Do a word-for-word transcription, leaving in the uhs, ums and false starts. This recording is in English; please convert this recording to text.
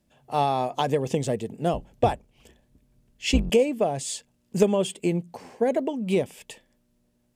Uh, there were things I didn't know. But she gave us the most incredible gift